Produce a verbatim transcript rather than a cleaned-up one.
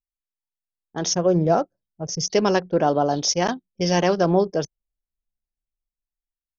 En segon lloc, el sistema electoral valencià és hereu de moltes